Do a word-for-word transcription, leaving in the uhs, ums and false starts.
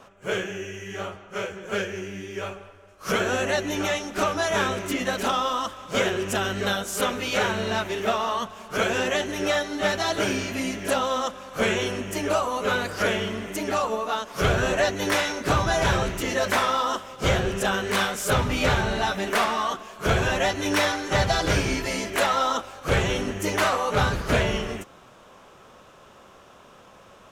Heja, heja. Sjöräddningen kommer alltid att ha hjältarna som vi alla vill vara. Sjöräddningen räddar liv idag. Skänk din gåva, skänk din gåva. Sjöräddningen kommer alltid att ha hjältarna som vi alla vill vara. Sjöräddningen räddar liv idag. Skänk din gåva, skänk